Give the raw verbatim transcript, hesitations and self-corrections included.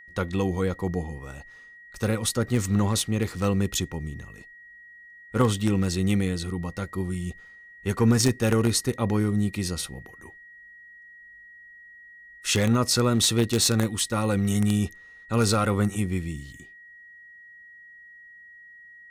tak dlouho jako bohové, které ostatně v mnoha směrech velmi připomínali. Rozdíl mezi nimi je zhruba takový, jako mezi teroristy a bojovníky za svobodu. Vše na celém světě se neustále mění, ale zároveň i vyvíjí.